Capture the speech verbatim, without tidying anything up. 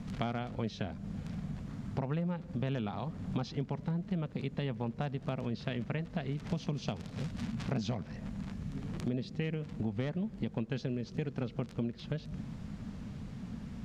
para unsa. Problema belelao, mas importante makaita a vontade para unsa enfrenta e pôr solução, eh? resolve. Ministério, governo, e acontece no Ministério de Transporte e Comunicações,